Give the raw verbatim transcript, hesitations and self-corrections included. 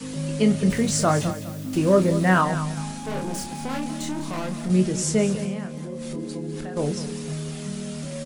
Infantry Sergeant, the organ now. It was quite too hard for me to sing and pedals.